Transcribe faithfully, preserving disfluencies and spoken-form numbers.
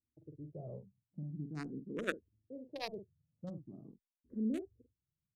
we go and get out into work. In traffic, so slow. Connected.